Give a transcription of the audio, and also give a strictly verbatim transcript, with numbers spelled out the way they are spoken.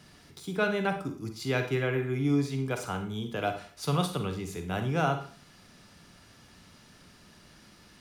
気兼ねなく打ち明けられる友人がさんにんいたら、その人の人生何が